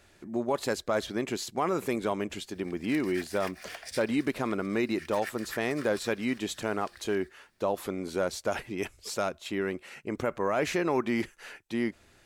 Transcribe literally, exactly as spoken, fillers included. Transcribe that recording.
We'll watch that space with interest. One of the things I'm interested in with you is, um, so do you become an immediate Dolphins fan? So do you just turn up to Dolphins uh, Stadium, start cheering in preparation, or do you do you